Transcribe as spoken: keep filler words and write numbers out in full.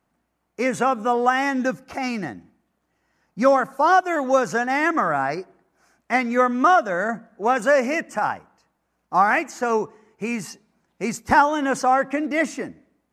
is of the land of Canaan. Your father was an Amorite, and your mother was a Hittite. All right, so he's, he's telling us our condition.